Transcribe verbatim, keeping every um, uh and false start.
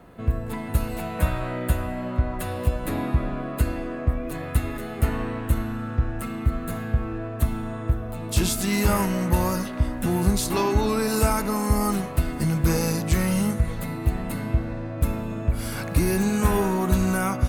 Just a young boy, moving slowly like a runner in a bad dream. Getting older now,